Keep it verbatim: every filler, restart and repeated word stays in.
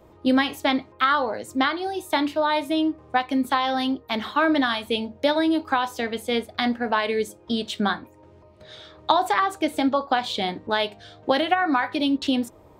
You might spend hours manually centralizing, reconciling, and harmonizing billing across services and providers each month. All to ask a simple question like, what did our marketing team's